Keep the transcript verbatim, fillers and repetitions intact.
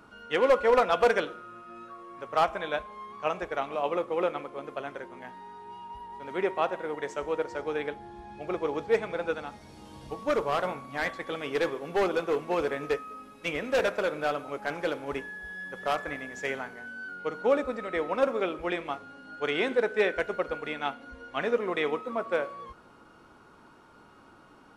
எவ்வளவுக்கு எவ்வளவு நபர்கள் இந்த பிரார்த்தனையில கலந்துக்கிறாங்களோ அவ்வளவுக்கு எவ்வளவு நமக்கு வந்து பலன் இருக்குங்க. இந்த வீடியோ பார்த்துட்டு இருக்கக்கூடிய சகோதர சகோதரிகள், உங்களுக்கு ஒரு உத்வேகம் இருந்ததுன்னா ஒவ்வொரு வாரமும் ஞாயிற்றுக்கிழமை இரவு ஒன்பதுல இருந்து ஒன்பது ரெண்டு நீங்க எந்த இடத்துல இருந்தாலும் உங்க கண்களை மூடி இந்த பிரார்த்தனை நீங்க செய்யலாங்க. ஒரு கோழி குஞ்சினுடைய உணர்வுகள் மூலியமா ஒரு இயந்திரத்தை கட்டுப்படுத்த முடியும்னா மனிதர்களுடைய ஒட்டுமொத்த